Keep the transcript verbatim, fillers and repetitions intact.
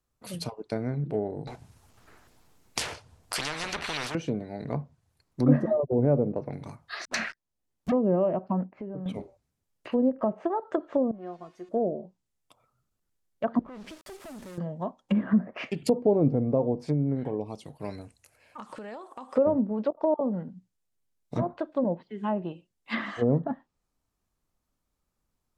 음. 잡을 때는 뭐 그냥 핸드폰을 쓸 수 있는 건가? 문자로 해야 된다던가. 그러게요. 약간 지금 그쵸. 보니까 스마트폰이어가지고 약간 그럼 피처폰 되는 건가? 피처폰은 된다고 치는 걸로 하죠, 그러면. 아, 그래요? 아, 그럼 무조건 네. 스마트폰 없이 살기. 왜요?